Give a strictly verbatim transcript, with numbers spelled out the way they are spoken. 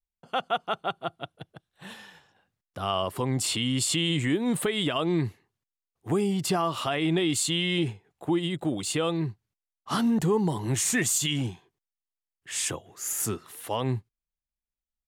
大风起兮云飞扬，威加海内兮归故乡。安得猛士兮守四方。